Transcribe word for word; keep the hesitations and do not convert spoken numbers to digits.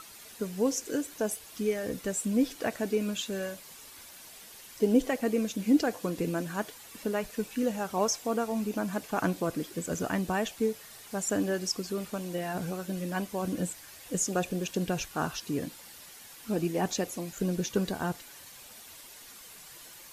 bewusst ist, dass dir das nicht-akademische, den nicht-akademischen Hintergrund, den man hat, vielleicht für viele Herausforderungen, die man hat, verantwortlich ist. Also ein Beispiel, was da in der Diskussion von der Hörerin genannt worden ist, ist zum Beispiel ein bestimmter Sprachstil oder die Wertschätzung für eine bestimmte Art